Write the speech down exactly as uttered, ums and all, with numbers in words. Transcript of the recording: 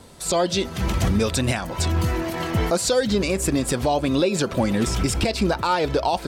Sergeant Milton Hamilton. A surge in incidents involving laser pointers is catching the eye of the officer.